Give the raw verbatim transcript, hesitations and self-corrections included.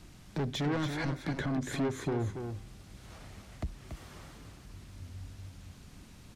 The giraffe had become fearful.